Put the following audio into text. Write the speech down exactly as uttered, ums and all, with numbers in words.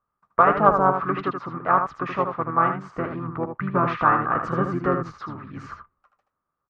Balthasar flüchtet zum Erzbischof von Mainz, der ihm Burg Bieberstein als Residenz zuwies.